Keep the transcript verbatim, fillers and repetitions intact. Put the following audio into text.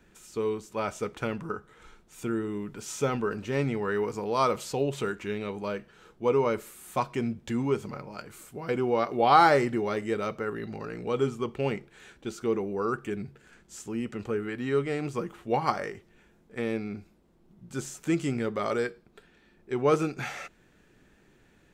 So last September through December and January was a lot of soul searching of like, what do I fucking do with my life? Why do I, why do I get up every morning? What is the point? Just go to work and sleep and play video games? Like, why? And just thinking about it, it wasn't,